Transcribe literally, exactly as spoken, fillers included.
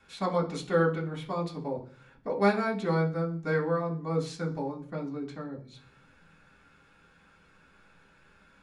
somewhat disturbed and responsible. But when I joined them, they were on most simple and friendly terms.